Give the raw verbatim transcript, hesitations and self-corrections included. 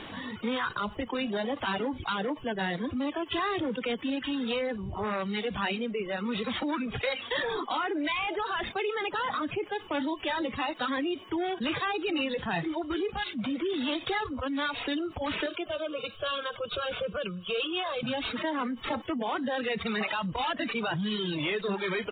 ने आप पे कोई गलत आरोप आरोप लगाया ना। तो मैंने कहा क्या आरोप? तो कहती है कि ये आ, मेरे भाई ने भेजा है मुझे फोन पे। और मैं जो हंस पड़ी, मैंने कहा आखिर तक पढ़ो क्या लिखा है, कहानी टू लिखा है कि नहीं लिखा है। वो बोली पर दीदी ये क्या ना फिल्म पोस्टर की तरह लिखता है ना कुछ ऐसे, पर यही है आइडिया। सर हम सब तो बहुत डर गए थे। मैंने कहा बहुत अच्छी बात। ये तो हो गई भाई